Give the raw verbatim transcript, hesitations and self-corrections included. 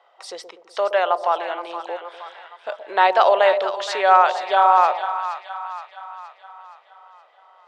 todella paljon niin kuin näitä oletuksia ja